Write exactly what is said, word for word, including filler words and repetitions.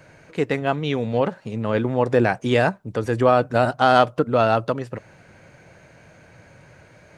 que tenga mi humor y no el humor de la I A. Entonces yo a- a- adapto, lo adapto a mis... pro-